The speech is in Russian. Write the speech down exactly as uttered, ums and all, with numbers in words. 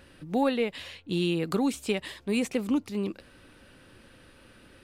боли и грусти. Но если внутренним